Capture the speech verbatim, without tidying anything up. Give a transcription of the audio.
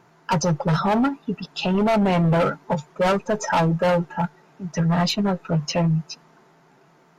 At Oklahoma, he became a member of Delta Tau Delta International Fraternity.